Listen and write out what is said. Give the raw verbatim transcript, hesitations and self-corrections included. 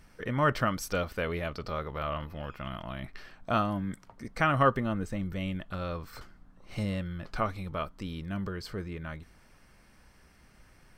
And more Trump stuff that we have to talk about, unfortunately. Um, kind of harping on the same vein of him talking about the numbers for the inauguration.